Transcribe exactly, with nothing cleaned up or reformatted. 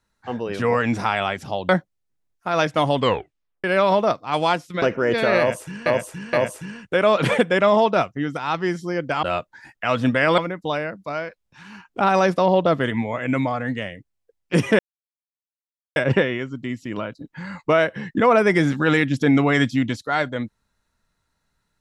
Unbelievable. Jordan's highlights hold. Highlights don't hold up. They don't hold up. I watched them like Ray yeah, Charles. Yeah. Else, else. They don't. They don't hold up. He was obviously a down up Elgin Baylor, dominant player, but the highlights don't hold up anymore in the modern game. Yeah, he is a D C legend. But you know what I think is really interesting, the way that you describe them.